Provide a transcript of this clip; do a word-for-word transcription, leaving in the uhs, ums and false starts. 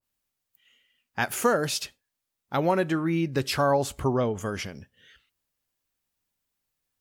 At first, I wanted to read the Charles Perrault version.